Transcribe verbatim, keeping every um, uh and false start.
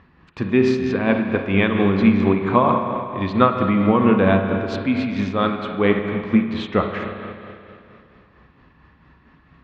To this is added that the animal is easily caught. It is not to be wondered at that the species is on its way to complete destruction.